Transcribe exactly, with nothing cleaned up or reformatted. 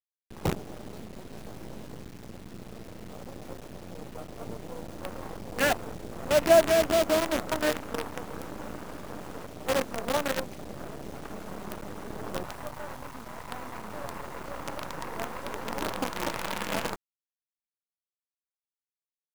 Gel gel gel gel devam et. Evet devam edin.